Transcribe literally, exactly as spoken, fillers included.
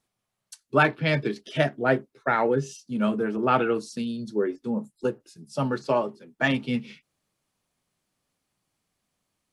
Black Panther's cat-like prowess. You know, there's a lot of those scenes where he's doing flips and somersaults and banking.